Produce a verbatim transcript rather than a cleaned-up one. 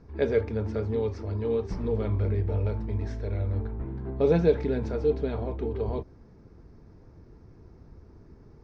ezerkilencszáznyolcvannyolc novemberében lett miniszterelnök. Az ezerkilencszázötvenhat óta hat